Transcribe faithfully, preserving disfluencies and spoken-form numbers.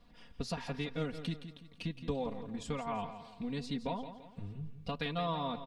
بصح هذه ايرث كي كي تدور بسرعه مناسبه تعطينا